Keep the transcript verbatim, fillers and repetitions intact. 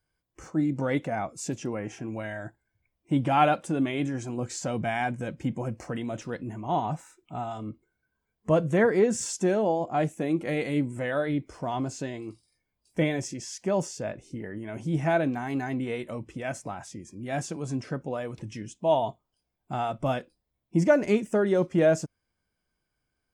pre-breakout situation where he got up to the majors and looked so bad that people had pretty much written him off. Um, but there is still, I think, a, a very promising fantasy skill set here. You know, he had a nine ninety-eight O P S last season. Yes, it was in triple A with the juiced ball, uh, but he's got an eight thirty O P S.